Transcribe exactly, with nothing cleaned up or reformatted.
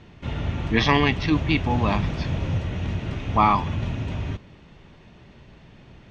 There's only two people left. Wow.